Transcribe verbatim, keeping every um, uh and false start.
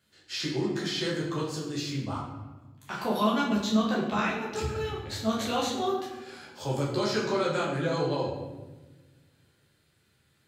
שיעול קשה וקוצר נשימה. הקורונה בת שנות אלפיים, אתה אומר? שנות שלוש מאות? חובתו של כל אדם, אלה ההוראות.